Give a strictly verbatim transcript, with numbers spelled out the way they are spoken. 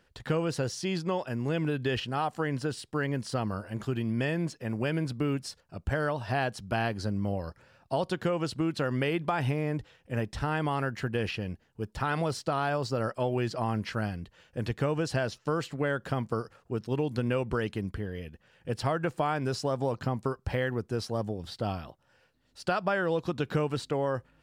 Tecovas has seasonal and limited edition offerings this spring and summer, including men's and women's boots, apparel, hats, bags, and more. All Tecovas boots are made by hand in a time-honored tradition with timeless styles that are always on trend. And Tecovas has first wear comfort with little to no break-in period. It's hard to find this level of comfort paired with this level of style. Stop by your local Tecovas store